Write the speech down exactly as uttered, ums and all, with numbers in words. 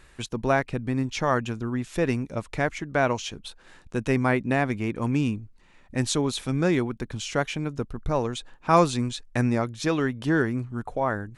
The Black had been in charge of the refitting of captured battleships that they might navigate Omi, and so was familiar with the construction of the propellers, housings, and the auxiliary gearing required.